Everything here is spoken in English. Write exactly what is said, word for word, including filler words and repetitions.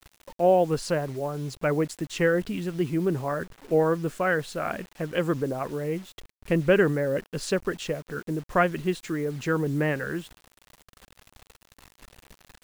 all the sad ones by which the charities of the human heart or of the fireside have ever been outraged, can better merit a separate chapter in the private history of German manners